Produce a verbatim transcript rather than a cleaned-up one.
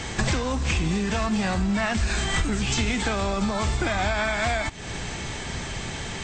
또 그러면 난 울지도 못해.